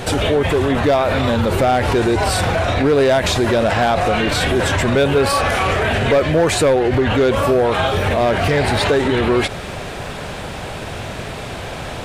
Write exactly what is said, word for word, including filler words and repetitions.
Support that we've gotten and the fact that it's really actually going to happen. It's, it's tremendous, but more so it will be good for uh, Kansas State University.